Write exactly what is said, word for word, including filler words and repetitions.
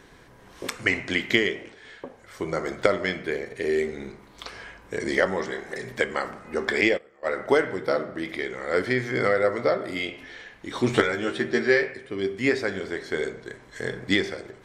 me impliqué fundamentalmente en, eh, digamos, en, en temas, yo creía renovar el cuerpo y tal, vi que no era difícil, no era tal, y, y justo en el año ochenta y tres estuve diez años de excedente, ¿eh? diez años.